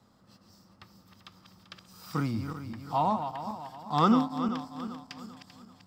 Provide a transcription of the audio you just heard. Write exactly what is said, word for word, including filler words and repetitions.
free or un